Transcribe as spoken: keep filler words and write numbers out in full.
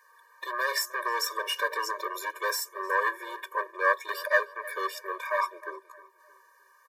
Die nächsten größeren Städte sind im Südwesten Neuwied und nördlich Altenkirchen und Hachenburg.